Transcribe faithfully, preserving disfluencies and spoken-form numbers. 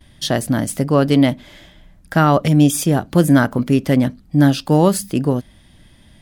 šesnaeste. godine kao emisija pod znakom pitanja. Naš gost i gost